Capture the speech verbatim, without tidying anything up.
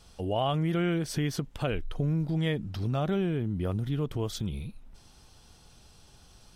왕위를 세습할 통궁의 누나를 며느리로 두었으니